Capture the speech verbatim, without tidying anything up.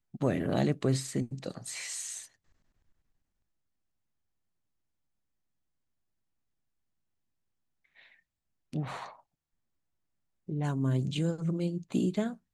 Bueno, dale pues entonces. Uf, la mayor mentira.